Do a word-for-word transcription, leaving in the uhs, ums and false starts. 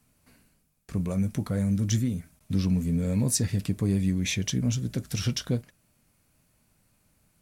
Problemy pukają do drzwi. Dużo mówimy o emocjach, jakie pojawiły się, czyli może by tak troszeczkę